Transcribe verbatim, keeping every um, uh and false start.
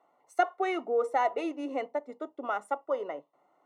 sappo e go'o sa ɓeydi hen tati tottuma sappo e nayi